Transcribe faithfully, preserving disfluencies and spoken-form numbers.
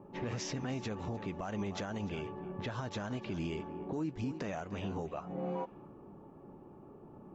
रहस्यमय जगहों के बारे में जानेंगे जहां जाने के लिए कोई भी तैयार नहीं होगा।